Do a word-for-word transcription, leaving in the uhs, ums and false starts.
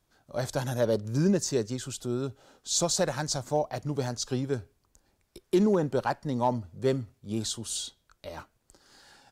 Og efter han havde været vidne til, at Jesus døde, så satte han sig for, at nu vil han skrive endnu en beretning om, hvem Jesus er.